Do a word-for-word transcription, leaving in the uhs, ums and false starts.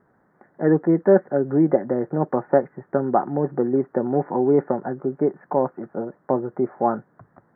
Educators agree that there is no perfect system, but most believe the move away from aggregate scores is a positive one.